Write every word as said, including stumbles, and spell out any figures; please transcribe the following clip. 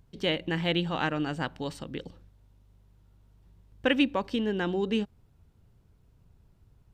na Harryho a Rona zapôsobil. Prvý pokyn na Moodyho